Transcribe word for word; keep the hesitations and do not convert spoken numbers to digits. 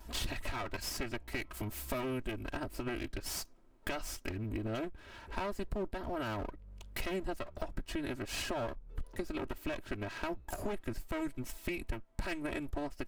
Check out the scissor kick from Foden, absolutely disgusting, you know. How's he pulled that one out? Kane has an opportunity of a shot, gets a little deflection there. How quick is Foden's feet to bang that in past the